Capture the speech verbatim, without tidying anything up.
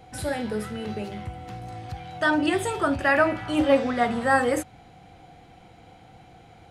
del dos mil veinte. También se encontraron irregularidades